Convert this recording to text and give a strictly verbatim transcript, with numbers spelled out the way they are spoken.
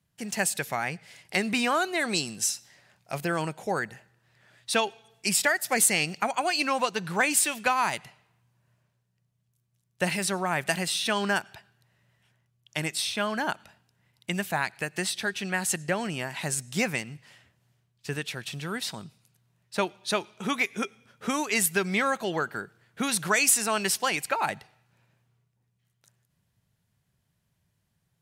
can testify, and beyond their means of their own accord. So he starts by saying, I, I want you to know about the grace of God that has arrived, that has shown up. And it's shown up in the fact that this church in Macedonia has given to the church in Jerusalem. So, so who, who, who is the miracle worker? Whose grace is on display? It's God.